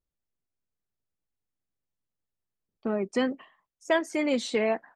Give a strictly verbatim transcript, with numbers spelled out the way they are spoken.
对，真像心理学，